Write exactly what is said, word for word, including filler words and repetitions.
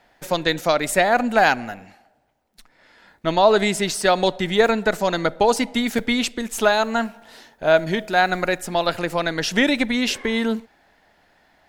von den Pharisäern lernen. Normalerweise ist es ja motivierender, von einem positiven Beispiel zu lernen. Ähm, heute lernen wir jetzt mal ein bisschen von einem schwierigen Beispiel.